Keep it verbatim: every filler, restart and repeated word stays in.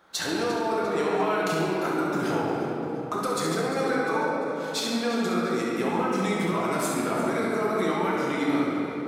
작년에 연말 기분 안 났고요. 그렇다고 재작년에 또 십 년 전에 연말 분위기 별로 안 났습니다. 내가 생각하는 연말 분위기는